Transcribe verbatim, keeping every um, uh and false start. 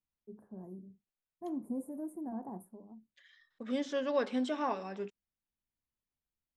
也可以。那你平时都去哪儿打球啊？我平时如果天气好的话就